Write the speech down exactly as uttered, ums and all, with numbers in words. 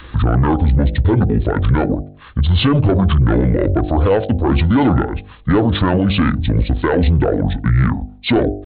which are America's most dependable five G network. It's the same coverage you know and love, but for half the price of the other guys. The average family saves almost one thousand dollars a year. So,